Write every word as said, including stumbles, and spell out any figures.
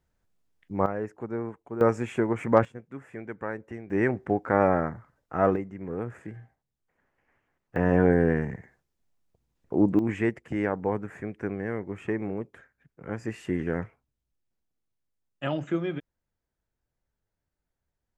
Mas quando eu, quando eu assisti, eu gostei bastante do filme, deu pra entender um pouco a, a lei de Murphy. É, o do jeito que aborda o filme também, eu gostei muito. Eu assisti já. É um filme